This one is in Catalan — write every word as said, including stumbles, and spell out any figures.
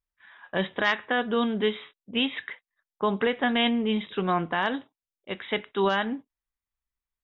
Es tracta d'un disc completament instrumental, exceptuant